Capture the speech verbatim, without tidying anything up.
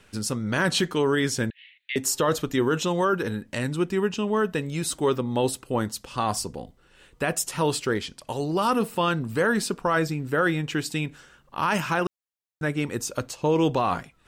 and some magical reason it starts with the original word and it ends with the original word, then you score the most points possible. That's Telestrations. A lot of fun, very surprising, very interesting. I highly recommend that game. It's a total buy.